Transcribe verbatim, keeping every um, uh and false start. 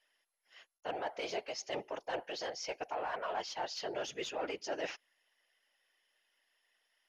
Tanmateix, aquesta important presència catalana a la xarxa no es visualitza de forma